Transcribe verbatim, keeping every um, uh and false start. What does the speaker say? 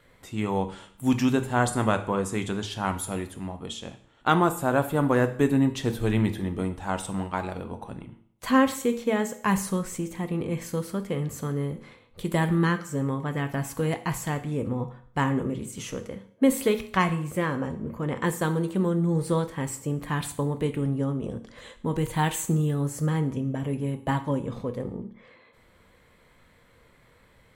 و وجود ترس نباید باعث ایجاد شرمساری تو ما بشه. اما از طرفی هم باید بدونیم چطوری میتونیم با این ترسمون غلبه بکنیم. ترس یکی از اساسی ترین احساسات انسانه که در مغز ما و در دستگاه عصبی ما برنامه ریزی شده. مثل یک غریزه عمل میکنه. از زمانی که ما نوزاد هستیم ترس با ما به دنیا میاد. ما به ترس نیازمندیم برای بقای خودمون.